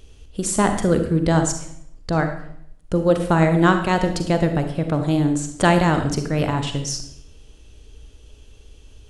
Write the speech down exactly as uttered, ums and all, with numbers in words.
He sat till it grew dusk, dark. The wood fire, not gathered together by careful hands, died out into grey ashes.